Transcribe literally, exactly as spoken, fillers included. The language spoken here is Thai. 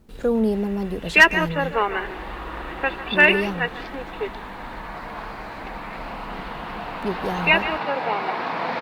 พรุ่งนี้มันวันหยุดราชการหยุดยาว